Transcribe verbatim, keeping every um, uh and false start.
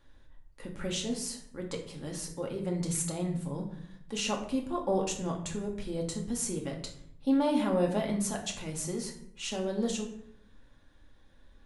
Capricious, ridiculous, or even disdainful, the shopkeeper ought not to appear to perceive it. He may, however, in such cases, show a little